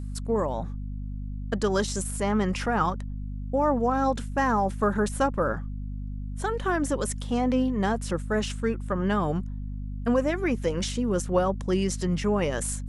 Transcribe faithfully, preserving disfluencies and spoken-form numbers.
squirrel, a delicious salmon trout, or wild fowl for her supper. Sometimes it was candy, nuts, or fresh fruit from Nome, and with everything she was well pleased and joyous.